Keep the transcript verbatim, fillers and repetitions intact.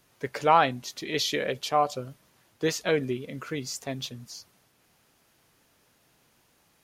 declined to issue a charter, this only increased tensions.